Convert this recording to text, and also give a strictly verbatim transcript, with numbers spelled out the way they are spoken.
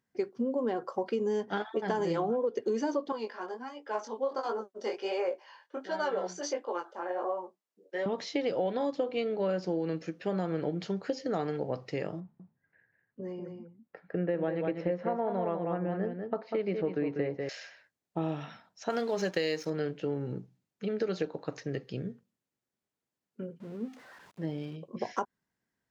되게 궁금해요. 거기는 아 일단은 네. 영어로 되 의사소통이 가능하니까 저보다는 되게 불편함이 아. 없으실 것 같아요. 네. 확실히 언어적인 거에서 오는 불편함은 엄청 크진 않은 것 같아요. 네. 근데 만약에 제삼 언어라고 하면은 확실히 저도 이제 아 사는 것에 대해서는 좀 힘들어질 것 같은 느낌? 음음. 네. 뭐 앞